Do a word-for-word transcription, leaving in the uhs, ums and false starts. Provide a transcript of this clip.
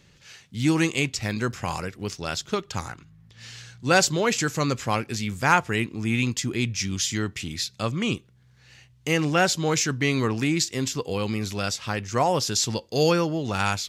yielding a tender product with less cook time. Less moisture from the product is evaporating, leading to a juicier piece of meat. And less moisture being released into the oil means less hydrolysis, so the oil will last